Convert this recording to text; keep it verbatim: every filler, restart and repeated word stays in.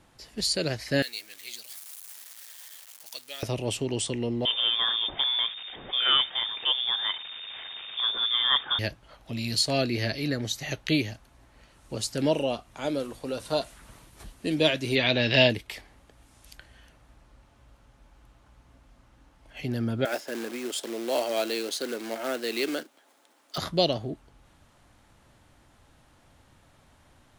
في السنة الثانية من الهجرة، وقد بعث الرسول صلى الله عليه وسلم ولإيصالها إلى مستحقيها، واستمر عمل الخلفاء من بعده على ذلك، حينما بعث النبي صلى الله عليه وسلم معاذ اليمن أخبره